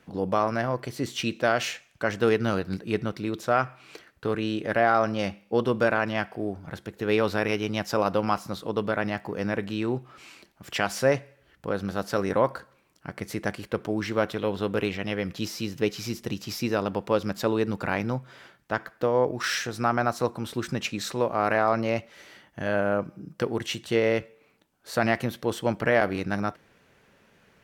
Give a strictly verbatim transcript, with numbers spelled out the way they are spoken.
globálneho, keď si sčítaš každého jedného jednotlivca, ktorý reálne odoberá nejakú, respektíve jeho zariadenia, celá domácnosť odoberá nejakú energiu v čase, povedzme za celý rok. A keď si takýchto používateľov zoberieš, že neviem, tisíc, dvetisíc, tritisíc, alebo povedzme celú jednu krajinu, tak to už znamená celkom slušné číslo a reálne e, to určite sa nejakým spôsobom prejaví. Jednak na